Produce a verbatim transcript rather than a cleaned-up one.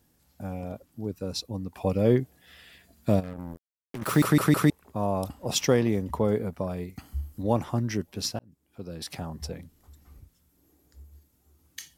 uh, with us on the Poddo. Um, increase our Australian quota by one hundred percent for those counting.